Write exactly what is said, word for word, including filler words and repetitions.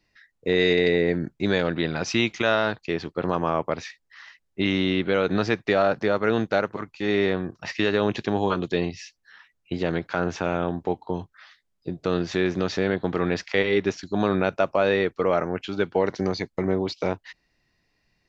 eh, y me volví en la cicla, quedé súper mamado, parce. Y, pero no sé, te iba, te iba a preguntar porque mm, es que ya llevo mucho tiempo jugando tenis y ya me cansa un poco. Entonces, no sé, me compré un skate, estoy como en una etapa de probar muchos deportes, no sé cuál me gusta.